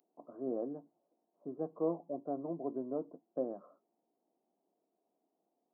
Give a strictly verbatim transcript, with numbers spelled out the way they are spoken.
réel, ces accords ont un nombre de notes pair.